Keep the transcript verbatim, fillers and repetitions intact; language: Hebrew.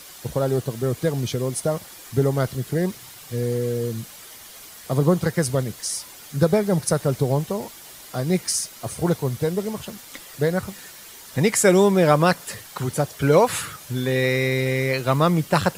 יכולה להיות הרבה יותר משל אולסטאר, בלא מעט מקרים. אבל בואו נתרכז בניקס. נדבר גם קצת על טורונטו. הניקס הפכו לקונטנדרים עכשיו, בעיניך? הניקס עלו מרמת קבוצת פלייאוף לרמה מתחת